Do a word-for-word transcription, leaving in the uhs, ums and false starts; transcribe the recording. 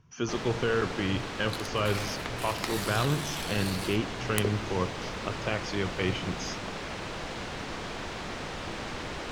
Physical therapy emphasizes postural balance and gait training for ataxia patients.